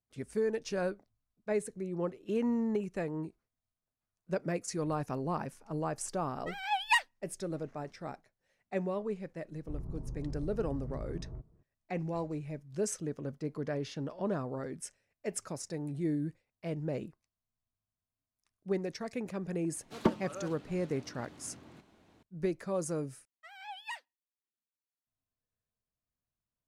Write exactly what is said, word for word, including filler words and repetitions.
to your furniture. Basically, you want anything that makes your life a life, a lifestyle. It's delivered by truck. And while we have that level of goods being delivered on the road, and while we have this level of degradation on our roads, it's costing you and me. When the trucking companies have to repair their trucks because of